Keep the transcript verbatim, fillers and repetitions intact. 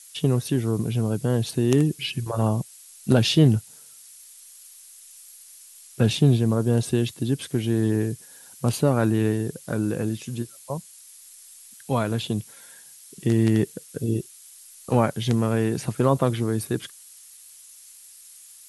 Chine aussi, je j'aimerais bien essayer. J'ai ma la Chine, la Chine, j'aimerais bien essayer, je t'ai dit, parce que j'ai ma sœur, elle est elle elle étudie là-bas. Ouais, la Chine et et ouais, j'aimerais ça fait longtemps que je veux essayer parce